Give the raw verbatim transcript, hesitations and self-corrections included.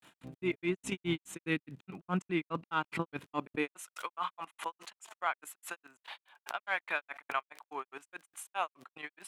The O E C D said they didn't want legal battle with Barbados over harmful tax practices. American economic woes would sell good news